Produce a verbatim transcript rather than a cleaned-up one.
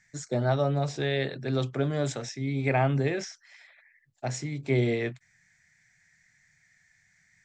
has ganado, no sé, de los premios así grandes, así que